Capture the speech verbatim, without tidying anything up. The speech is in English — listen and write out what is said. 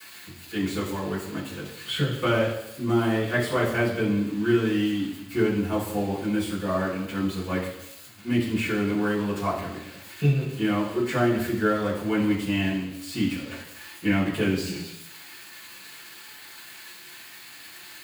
being so far away from my kid. Sure. But my ex-wife has been really good and helpful in this regard in terms of like making sure that we're able to talk every day. Mm-hmm. You know, we're trying to figure out like when we can see each other. You know, because